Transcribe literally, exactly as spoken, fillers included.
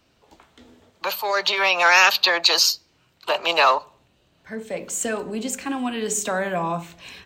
before, during, or after, just let me know. Perfect. So we just kind of wanted to start it off